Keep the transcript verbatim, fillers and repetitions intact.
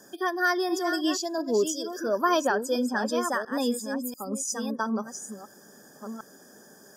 你看他练就了一身的武技，可外表坚强之下，内心曾相当的